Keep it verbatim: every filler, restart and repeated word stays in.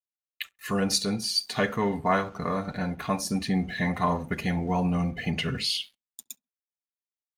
For instance, Tycho Wielke and Konstantin Pankov became well-known painters.